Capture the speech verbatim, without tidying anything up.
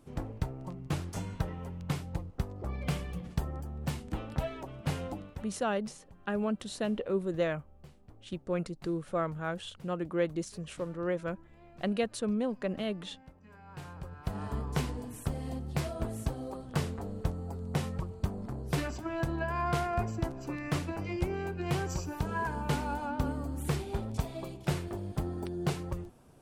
Besides, I want to send over there. She pointed to a farmhouse, not a great distance from the river, and get some milk and eggs.